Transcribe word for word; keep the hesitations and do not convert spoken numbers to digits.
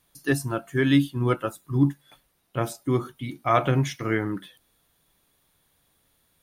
ist es natürlich nur das Blut, das durch die Adern strömt.